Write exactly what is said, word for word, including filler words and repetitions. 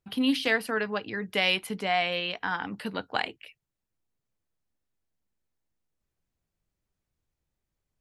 Can you share sort of what your day to day um, could look like?